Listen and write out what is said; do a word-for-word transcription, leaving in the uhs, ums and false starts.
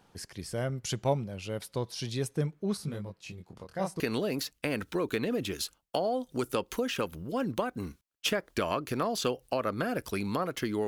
z Chrisem. Przypomnę, że w sto trzydziestym ósmym odcinku podcastu broken links and broken images, all with the push of one button. CheckDog can also automatically monitor your